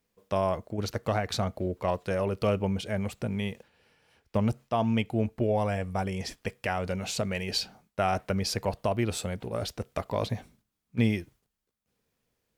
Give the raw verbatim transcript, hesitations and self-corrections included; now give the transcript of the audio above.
kuudesta kahdeksaan kuukauteen oli toipumisennuste, niin tuonne tammikuun puoleen väliin sitten käytännössä menisi tämä, että missä kohtaa Wilsoni tulee sitten takaisin. Niin